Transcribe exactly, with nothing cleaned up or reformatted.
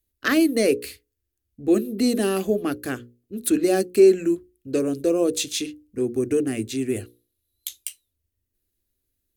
I N E C bụ ndị na-ahụ maka ntụliaka elu ndọrọndọrọ ọchịchị n'obodo Naịjirịa.